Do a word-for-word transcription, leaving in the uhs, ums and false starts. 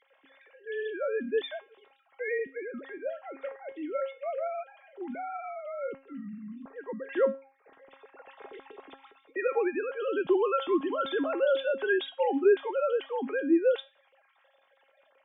Y la Policía Nacional detuvo en las últimas semanas a tres hombres con edades comprendidas